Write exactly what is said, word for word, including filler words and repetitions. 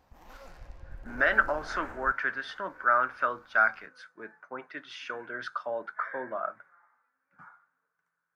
Men also wore traditional brown felt jackets with pointed shoulders called "kolab".